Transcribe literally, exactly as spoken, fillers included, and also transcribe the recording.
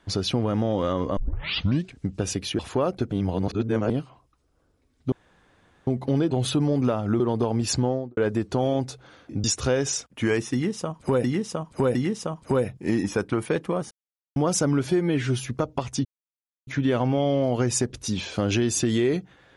sensation vraiment un, un schmick, pas sexuel. Parfois, te paye une redondance de démarre. Donc, donc, on est dans ce monde-là, le l'endormissement, de la détente, du stress. Tu as essayé ça? Ouais. Essayé ça? Ouais. Essayé ça? Ouais. Et ça te le fait, toi? Moi, ça me le fait, mais je suis pas particulièrement réceptif. Enfin, j'ai essayé.